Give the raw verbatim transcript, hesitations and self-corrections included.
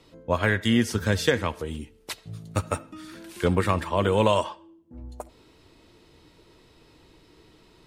我还是第一次看线上会议，哈哈，跟不上潮流了。